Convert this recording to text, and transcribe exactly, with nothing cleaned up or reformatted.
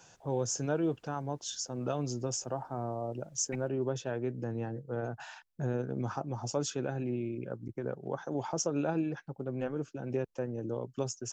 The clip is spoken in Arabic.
هو السيناريو بتاع ماتش سان داونز ده الصراحة، لا سيناريو بشع جدا يعني. آه، آه، ما ح- ما حصلش الأهلي قبل كده، وح- وحصل الأهلي اللي احنا كنا بنعمله في الأندية التانية اللي هو بلس